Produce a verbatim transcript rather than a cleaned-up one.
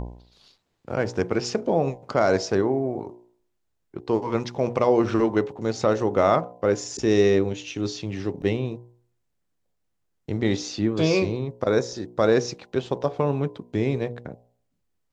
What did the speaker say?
Ah, isso daí parece ser bom, cara. Isso aí eu, eu tô vendo de comprar o jogo aí pra começar a jogar. Parece ser um estilo assim de jogo bem imersivo, Sim, assim. Parece, parece que o pessoal tá falando muito bem, né, cara?